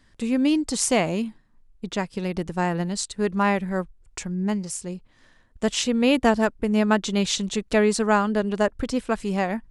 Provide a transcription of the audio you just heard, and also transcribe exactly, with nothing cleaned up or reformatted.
"Do you mean to say," ejaculated the violinist, who admired her tremendously, "that she made that up in the imagination she carries around under that pretty fluffy hair?"